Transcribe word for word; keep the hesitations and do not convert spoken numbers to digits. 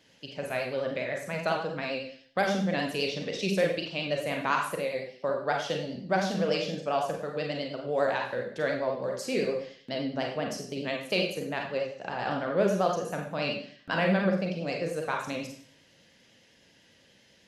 because I will embarrass myself with my Russian pronunciation, but she sort of became this ambassador for Russian Russian relations, but also for women in the war effort during World War Two, and like went to the United States and met with uh, Eleanor Roosevelt at some point. And I remember thinking, like, this is a fascinating